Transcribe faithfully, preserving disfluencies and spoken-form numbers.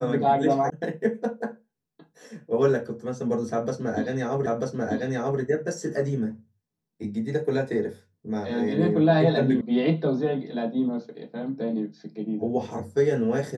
بتاع الجامعة. باقول لك كنت مثلًا برضه ساعات باسمع أغاني عمرو ساعات باسمع أغاني عمرو دياب بس القديمة، الجديدة كلّها تقرف، ما الجديدة يعني كلّها هي القديمة بيعيد توزيع القديمة ف فاهم، تاني في الجديدة. هو حرفيًا واخد